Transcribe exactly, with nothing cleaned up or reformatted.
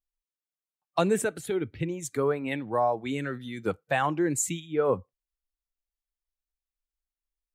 On this episode of Pennies Going In Raw, we interview the founder and C E O of